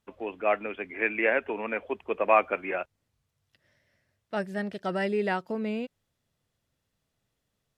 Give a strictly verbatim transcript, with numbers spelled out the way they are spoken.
Coast guard ने उसे घेर लिया है तो उन्होंने खुद को तबाह कर दिया। पाकिस्तान के कबायली इलाकों में